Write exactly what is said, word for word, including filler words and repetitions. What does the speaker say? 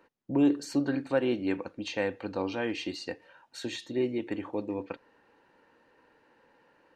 Мы с удовлетворением отмечаем продолжающееся осуществление переходного процесса.